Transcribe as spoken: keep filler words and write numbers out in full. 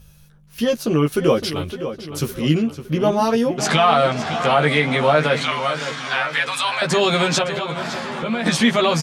vier zu null für Deutschland. Zufrieden, lieber Mario? Ist klar, ähm, gerade gegen Gibraltar. Ich, äh, wir hätten uns auch mehr Tore gewünscht, aber wenn man den Spielverlauf